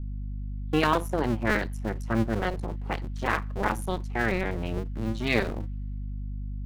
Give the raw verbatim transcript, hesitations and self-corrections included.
He also inherits her temperamental pet Jack Russell Terrier named Bijou.